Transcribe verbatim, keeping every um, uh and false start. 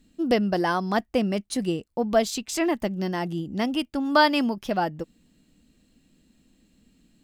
ಬೆಂಬಲ ಮತ್ತೆ ಮೆಚ್ಚುಗೆ ಒಬ್ಬ ಶಿಕ್ಷಣ ತಜ್ಞನಾಗಿ ನಂಗೆ ತುಂಬಾನೇ ಮುಖ್ಯವಾದ್ದು.